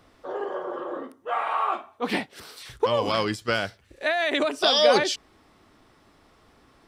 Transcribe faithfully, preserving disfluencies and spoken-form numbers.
Okay. Woo. Oh, wow, he's back. Hey, what's up, oh, guys?